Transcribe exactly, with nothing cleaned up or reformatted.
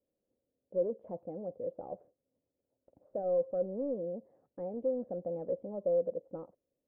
really check in with yourself. So for me, I am doing something every single day, but it's not